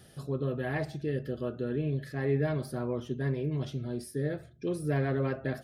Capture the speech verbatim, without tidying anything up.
خدا به هر چی که اعتقاد دارین خریدن و سوار شدن این ماشین های صفر جز ضرر و بدبختی